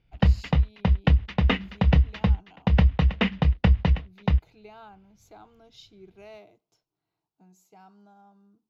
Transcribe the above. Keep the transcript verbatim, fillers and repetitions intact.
vicleană. Viclean înseamnă și ret, înseamnă